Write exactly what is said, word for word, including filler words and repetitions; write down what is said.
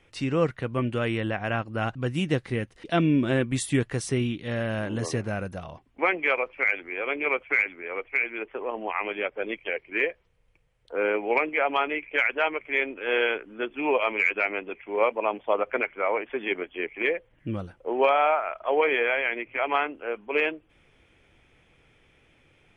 تیرۆر کە بەم دوایە لە عێراقدا بەدی دەکرێت ئەم بیست و یەک کەسەی لە سێدارەداوە ڕەنگە ڕەتفعل بێ ڕەنگە ڕەتفعل بێ ڕەتفعل بێ لەسەر ئەم عەمەلیاتانەی کە ئەکرێ و ڕەنگە ئەمانەی کە ئەعدامەکرێن لە زوو ئەم ئەعدامیان دەچووە بەڵام سادەقە نەکراوە ئیسە جێبەجێکرێ و ئەوەیە یعنی کە ئەمان بڵێن